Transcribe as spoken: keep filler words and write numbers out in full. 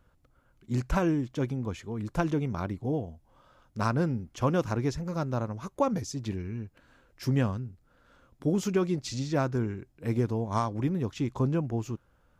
일탈적인 것이고 일탈적인 말이고 나는 전혀 다르게 생각한다라는 확고한 메시지를 주면 보수적인 지지자들에게도 아 우리는 역시 건전 보수